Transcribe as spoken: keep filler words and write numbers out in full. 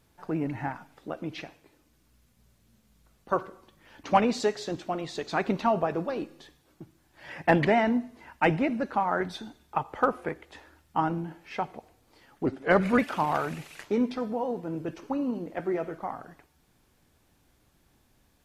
exactly in half. Let me check. Perfect. twenty-six and twenty-six. I can tell by the weight. And then I give the cards a perfect unshuffle, with every card interwoven between every other card.